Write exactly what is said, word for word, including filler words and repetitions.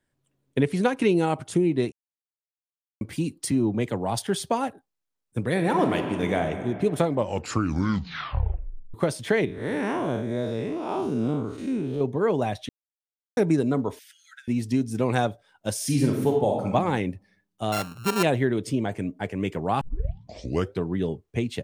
And if he's not getting an opportunity to compete to make a roster spot, then Brandon Allen might be the guy. People are talking about, oh, Trey Lance request a trade. Yeah, yeah, yeah. Joe Burrow last year. Going to be the number four to these dudes that don't have a season of football combined. Uh, get me out here to a team I can I can make a roster, collect a real paycheck.